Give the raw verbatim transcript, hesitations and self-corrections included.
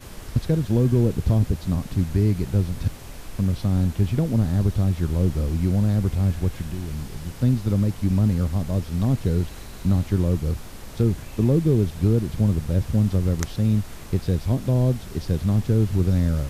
It's got its logo at the top. It's not too big. It doesn't from the sign, because you don't want to advertise your logo. You want to advertise what you're doing. The things that'll make you money are hot dogs and nachos, not your logo. So the logo is good. It's one of the best ones I've ever seen. It says hot dogs. It says nachos with an arrow.